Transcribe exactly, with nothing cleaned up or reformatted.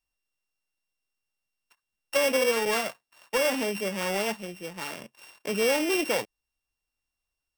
对对对，我也我也很喜欢，我也很喜欢。我觉得那种